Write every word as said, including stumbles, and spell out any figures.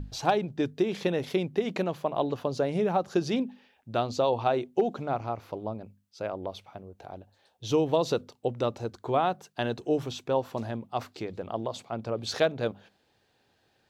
Als hij de tekenen, geen tekenen van Allah, van zijn Heer had gezien, dan zou hij ook naar haar verlangen, zei Allah subhanahu wa ta'ala. Zo was het, opdat het kwaad en het overspel van hem afkeerden. Allah subhanahu wa ta'ala beschermt hem.